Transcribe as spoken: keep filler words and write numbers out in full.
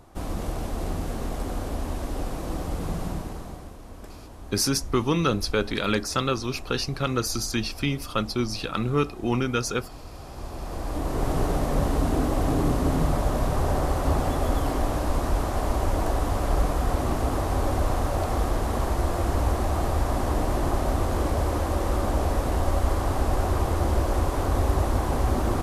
Es ist bewundernswert, wie Alexander so sprechen kann, dass es sich wie Französisch anhört, ohne dass er